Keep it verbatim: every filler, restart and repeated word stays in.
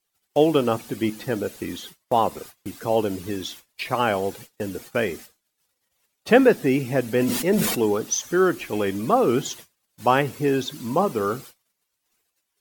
old enough to be Timothy's father. He called him his child in the faith. Timothy had been influenced spiritually most by his mother,